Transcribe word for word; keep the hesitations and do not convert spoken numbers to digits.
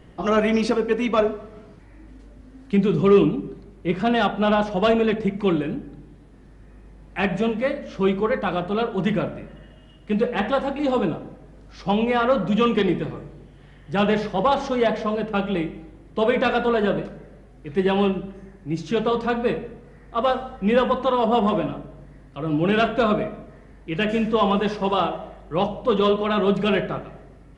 আপনারা ঋণ হিসাবে পেতেই পারেন। কিন্তু ধরুন এখানে আপনারা সবাই মিলে ঠিক করলেন একজনকে সই করে টাকা তোলার অধিকার দিন, কিন্তু একলা থাকলেই হবে না, সঙ্গে আরো দুজনকে নিতে হবে, যাদের সবার সই একসঙ্গে থাকলেই তবেই টাকা তোলা যাবে। এতে যেমন নিশ্চয়তাও থাকবে, আবার নিরাপত্তার অভাব হবে না। কারণ মনে রাখতে হবে এটা কিন্তু আমাদের সবার রক্ত জল করা রোজগারের টাকা।